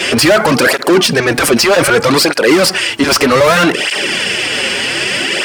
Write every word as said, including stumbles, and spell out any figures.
ofensiva contra el head coach de mente ofensiva, enfrentándose entre ellos, y los que no lo hagan